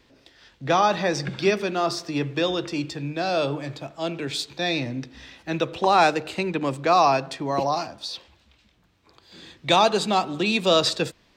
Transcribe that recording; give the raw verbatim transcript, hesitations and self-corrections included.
God has given us the ability to know and to understand and apply the kingdom of God to our lives. God does not leave us to